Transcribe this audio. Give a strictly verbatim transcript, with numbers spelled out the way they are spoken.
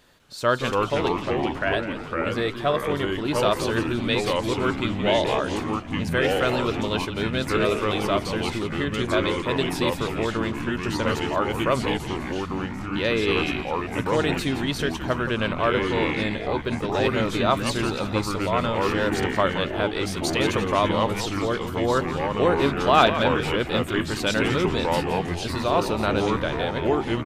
Sergeant Holy Pratt is a California police officer who makes woodworking wall art. He's very friendly with militia movements and other police officers who appear to have a tendency for ordering three percenters art from him. Yay! According to research covered in an article in Open Vallejo, the officers of the Solano Sheriff's Department have a substantial problem with support for or implied membership in three percenters movements. This is also not a new dynamic.